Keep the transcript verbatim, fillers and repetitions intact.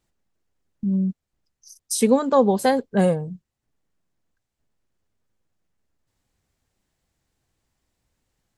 음, 지금은 또 뭐 센, 네.